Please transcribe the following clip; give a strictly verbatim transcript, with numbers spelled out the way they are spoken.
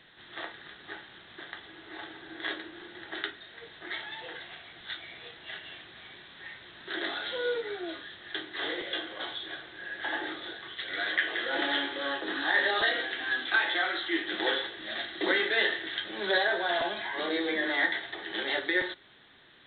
Where you been? Well, well, leaving her there. Let me have beer.